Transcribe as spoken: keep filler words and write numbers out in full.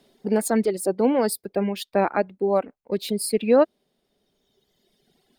На самом деле задумалась, потому что отбор очень серьё